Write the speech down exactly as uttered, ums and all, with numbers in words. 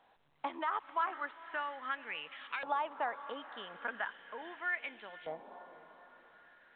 And that's why we're so hungry. Our lives are aching from the overindulgence